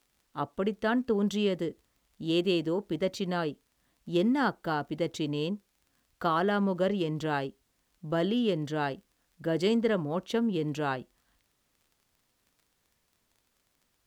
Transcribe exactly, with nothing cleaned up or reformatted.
அப்படித்தான் தோன்றியது ஏதேதோ பிதற்றினாய் என்ன அக்கா பிதற்றினேன் காலாமுகர் என்றாய் பலி என்றாய் கஜேந்திர மோட்சம் என்றாய்.